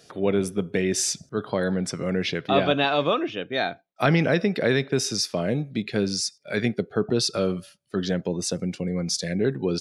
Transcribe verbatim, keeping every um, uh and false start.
What is the base requirements of ownership? Of, yeah. an, of ownership, yeah. I mean, I think I think this is fine because I think the purpose of, for example, the seven twenty-one standard was